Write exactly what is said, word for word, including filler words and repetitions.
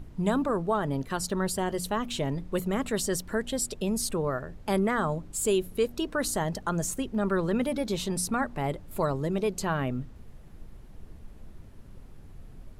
Number one in customer satisfaction with mattresses purchased in-store. And now, save fifty percent on the Sleep Number Limited Edition Smart Bed for a limited time.